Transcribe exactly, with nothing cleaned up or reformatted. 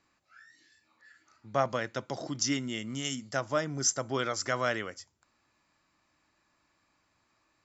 баба это похудение ней давай мы с тобой разговаривать